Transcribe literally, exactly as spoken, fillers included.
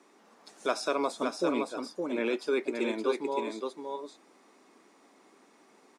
Las armas son, Las únicas, armas son únicas en el hecho de que, tienen, hecho dos, de que modos, tienen dos modos